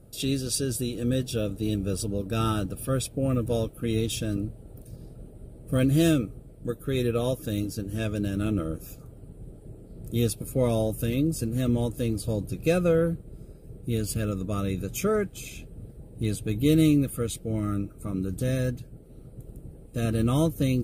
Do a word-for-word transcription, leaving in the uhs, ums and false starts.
Jesus is the image of the invisible God, the firstborn of all creation. For in him were created all things in heaven and on earth. He is before all things, in him all things hold together. He is head of the body of the church. He is beginning, the firstborn from the dead, that in all things